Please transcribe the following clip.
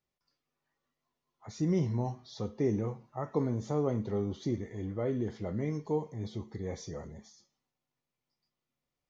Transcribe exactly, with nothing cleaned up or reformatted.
Asimismo, Sotelo ha comenzado a introducir el baile flamenco en sus creaciones.